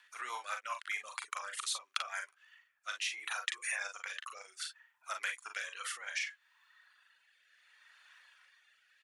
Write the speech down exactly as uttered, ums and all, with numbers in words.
The room had not been occupied for some time, and she'd had to air the bedclothes and make the bed afresh.